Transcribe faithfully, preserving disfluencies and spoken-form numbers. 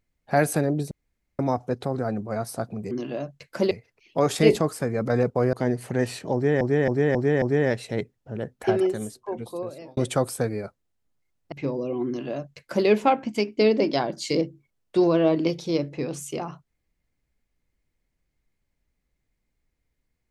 Her sene bir muhabbeti oluyor hani boyasak mı diye. Lira. O şeyi Kaliteli çok seviyor. Böyle boya hani fresh oluyor ya, oluyor ya, oluyor ya, oluyor ya, oluyor ya şey böyle temiz tertemiz koku, pürüzsüz. Onu evet, çok seviyor. yapıyorlar onları. Kalorifer petekleri de gerçi duvara leke yapıyor siyah.